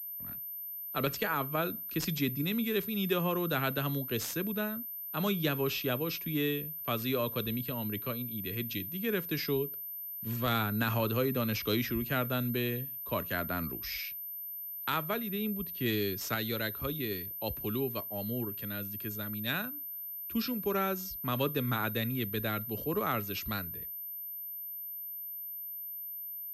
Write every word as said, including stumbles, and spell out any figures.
البته که اول کسی جدی نمیگرفت این ایده ها رو، در حد همون قصه بودن، اما یواش یواش توی فضای آکادمیک آمریکا این ایده جدی گرفته شد و نهادهای دانشگاهی شروع کردن به کار کردن روش. اول ایده این بود که سیارک‌های آپولو و آمور که نزدیک زمینن توشون پر از مواد معدنی به درد بخور و ارزشمنده.